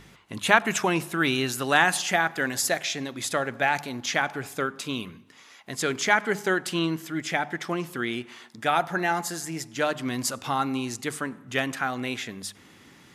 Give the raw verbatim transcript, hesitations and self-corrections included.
And chapter twenty-three is the last chapter in a section that we started back in chapter thirteen. And so in chapter thirteen through chapter twenty-three, God pronounces these judgments upon these different Gentile nations.